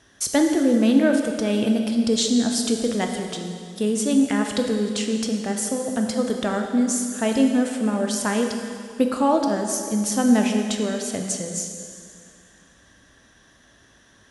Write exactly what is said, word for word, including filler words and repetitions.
spent the remainder of the day in a condition of stupid lethargy, gazing after the retreating vessel until the darkness, hiding her from our sight, recalled us in some measure to our senses.